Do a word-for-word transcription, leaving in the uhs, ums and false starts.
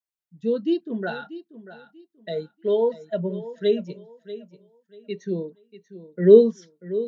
যদি তোমরা এই ক্লোজ এবং ফ্রেজে কিছু কিছু রুলস